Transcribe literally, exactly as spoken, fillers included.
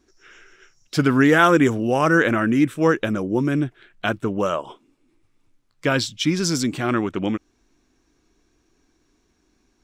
to the reality of water and our need for it, and the woman at the well. Guys, Jesus' encounter with the woman